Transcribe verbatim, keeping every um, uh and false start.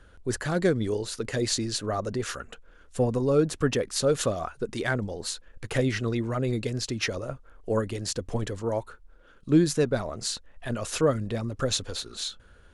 With cargo mules, the case is rather different, for the loads project so far that the animals, occasionally running against each other or against a point of rock, lose their balance and are thrown down the precipices.